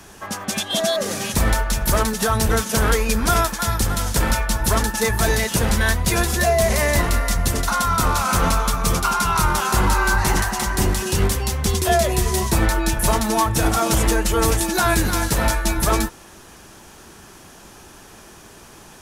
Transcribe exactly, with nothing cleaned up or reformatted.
From jungle to Rima, from Tivoli to Matthews Lane. Ah, ah, hey. From Waterhouse to Jerusalem, from